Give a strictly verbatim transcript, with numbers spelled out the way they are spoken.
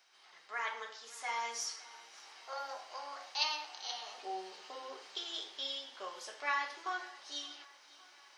Brad Monkey says, O O E E. O O E E goes a Brad Monkey.